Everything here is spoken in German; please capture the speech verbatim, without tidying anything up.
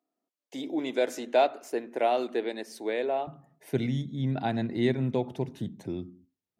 Die Universidad Central de Venezuela verlieh ihm einen Ehrendoktortitel.